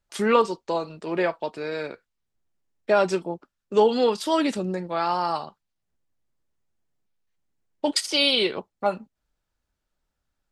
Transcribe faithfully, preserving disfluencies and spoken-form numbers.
불러줬던 노래였거든. 그래가지고 너무 추억이 돋는 거야. 혹시 약간